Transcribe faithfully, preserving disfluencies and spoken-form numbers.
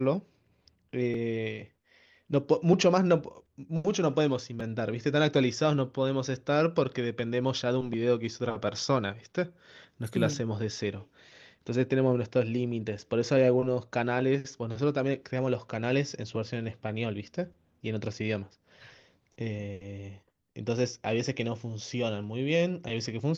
Eh, no, mucho más no, mucho no podemos inventar, ¿viste? Tan actualizados no podemos estar porque dependemos ya de un video que hizo otra persona, ¿viste? No es que lo Sí. hacemos de cero. Entonces tenemos nuestros límites. Por eso hay algunos canales. Bueno, nosotros también creamos los canales en su versión en español, ¿viste? Y en otros idiomas. Eh, entonces hay veces que no funcionan muy bien, hay veces que funcionan.